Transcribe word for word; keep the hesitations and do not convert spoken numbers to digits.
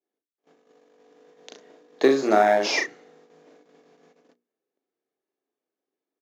ты знаешь